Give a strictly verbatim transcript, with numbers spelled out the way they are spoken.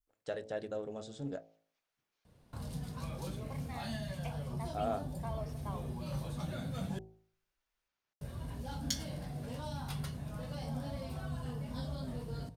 Cari-cari tahu rumah susun nggak? Pernah. Eh, tapi ah. kalau setahu